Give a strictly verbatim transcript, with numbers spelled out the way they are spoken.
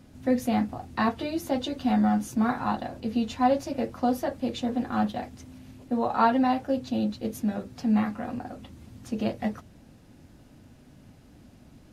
For example, after you set your camera on Smart Auto, if you try to take a close-up picture of an object, it will automatically change its mode to macro mode to get a